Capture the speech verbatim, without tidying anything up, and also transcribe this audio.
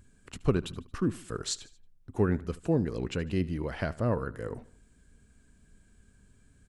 to put it to the proof first, according to the formula which I gave you a half hour ago.